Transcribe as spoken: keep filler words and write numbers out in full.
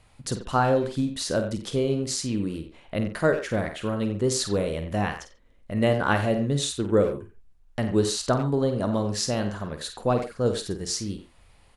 to piled heaps of decaying seaweed and cart tracks running this way and that, and then I had missed the road and was stumbling among sand hummocks quite close to the sea.